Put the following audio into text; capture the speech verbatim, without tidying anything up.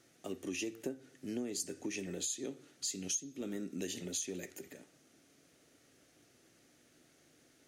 El projecte no és de cogeneració, sinó simplement de generació elèctrica.